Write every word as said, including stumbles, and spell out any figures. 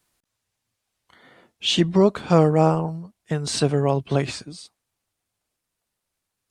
She broke her arm in several places.